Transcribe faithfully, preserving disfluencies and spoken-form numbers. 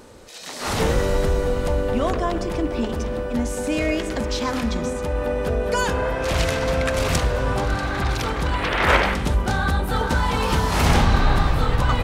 You're going to compete in a series of challenges. Go!